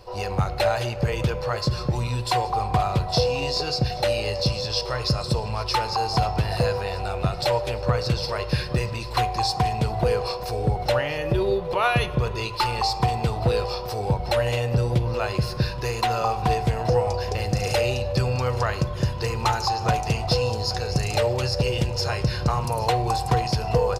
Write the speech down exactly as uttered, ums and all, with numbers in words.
Yeah, my God, he paid the price. Who you talking about? Jesus? Yeah, Jesus Christ. I saw my treasures up in heaven. I'm not talking prices right. They be quick to spin the wheel for a brand new bike, but they can't spin the wheel for a brand new life. They love living wrong and they hate doing right. They minds is like they jeans, cause they always getting tight. I'ma always praise the Lord